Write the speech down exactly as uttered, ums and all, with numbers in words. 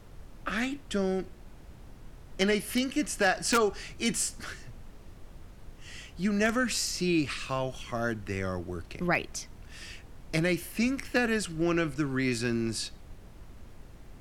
I don't, and I think it's that, so it's, you never see how hard they are working. Right. And I think that is one of the reasons